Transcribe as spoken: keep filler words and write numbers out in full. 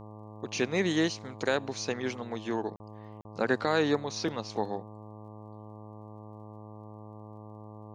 Учинив єсмь требу всеміжному Юру. Нарекаю йому сина свого.